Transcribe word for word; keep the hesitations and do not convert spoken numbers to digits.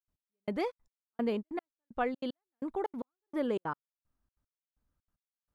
என்னது, அந்த இன்டர்நேஷனல் பள்ளியில நன்கொடை வாங்குறது இல்லையா?